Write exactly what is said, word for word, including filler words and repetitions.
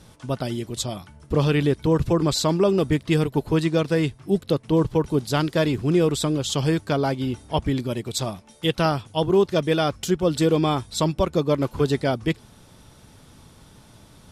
बताइएको छ। प्रहरीले तोडफोडमा संलग्न व्यक्तिहरूको खोजी गर्दै उक्त तोडफोडको जानकारी हुनेहरूसँग सहयोगका लागि अपिल गरेको छ। यता अवरोधका बेला ट्रिपल जेरोमा सम्पर्क गर्न खोजेका व्यक्ति